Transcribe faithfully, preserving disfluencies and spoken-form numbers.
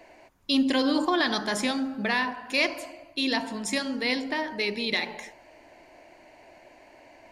Introdujo la notación Bra-Ket y la función delta de Dirac.